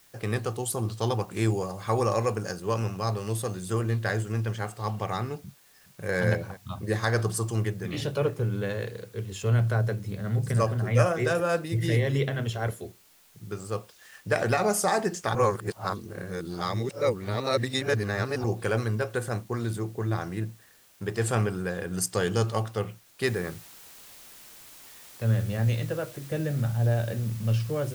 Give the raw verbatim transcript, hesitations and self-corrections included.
ان انت توصل لطلبك ايه، واحاول اقرب الاذواق من بعض ونوصل للذوق اللي انت عايزه اللي انت مش عارف تعبر عنه. عندك آه، حق آه. دي حاجه تبسطهم جدا دي يعني. شطاره ال- الشغلانه بتاعتك دي، انا ممكن اكون بالظبط، عايز ده ده بيت بقى في بيجي خيالي بي انا مش عارفه. بالظبط. ده لا بس عادة استعرار العم- العمود او العملاء بيجي يبقى يعمل والكلام من ده، بتفهم كل ذوق كل عميل، بتفهم ال- الستايلات اكتر كده يعني. تمام، يعني انت بقى بتتكلم على المشروع